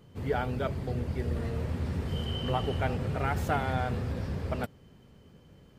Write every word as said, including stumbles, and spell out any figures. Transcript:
dianggap mungkin melakukan kekerasan,